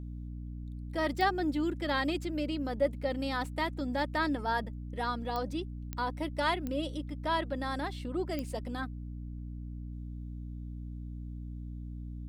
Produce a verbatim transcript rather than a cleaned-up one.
कर्जा मंजूर कराने च मेरी मदद करने आस्तै तुं'दा धन्नवाद, रामाराओ जी। आखरकार में इक घर बनाना शुरू करी सकनां।